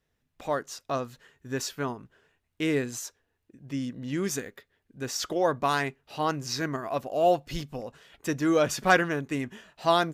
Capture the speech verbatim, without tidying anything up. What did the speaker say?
parts of this film is the music, the score by Hans Zimmer, of all people to do a Spider-Man theme. Hans